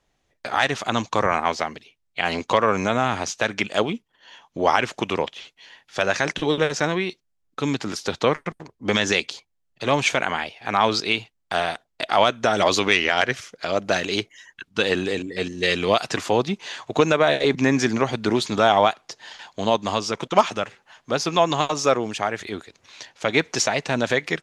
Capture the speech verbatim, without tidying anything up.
عارف انا مقرر انا عاوز اعمل ايه، يعني مقرر ان انا هسترجل قوي وعارف قدراتي. فدخلت اولى ثانوي قمه الاستهتار بمزاجي، اللي هو مش فارقه معايا انا عاوز ايه. آه، اودع العزوبيه، عارف اودع الايه، الد- ال ال ال الوقت الفاضي. وكنا بقى ايه، بننزل نروح الدروس نضيع وقت ونقعد نهزر، كنت بحضر بس بنقعد نهزر ومش عارف ايه وكده. فجبت ساعتها انا فاكر